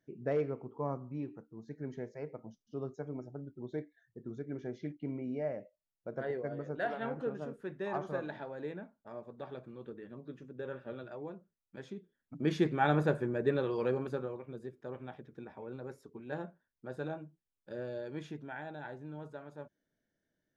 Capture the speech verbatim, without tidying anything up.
دايره قطرها كبير، فالتروسيكل مش هيسعفك، مش هتقدر تسافر مسافات بالتروسيكل، التروسيكل مش هيشيل كميات، فانت ايوه بتحتاج ايوه، مثلا لا تقول احنا انا همشي ممكن نشوف مثلا في الدايره مثلا اللي عشرة. حوالينا، اوضح لك النقطه دي. احنا ممكن نشوف الدايره اللي حوالينا الاول، ماشي. مشيت معانا مثلا في المدينه القريبه، مثلا لو رحنا زفت، رحنا حته اللي حوالينا بس كلها مثلا، آه مشيت معانا، عايزين نوزع مثلا